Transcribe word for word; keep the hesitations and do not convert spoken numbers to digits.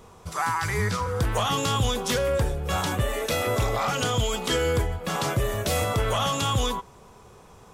Wanga muje, ana muje.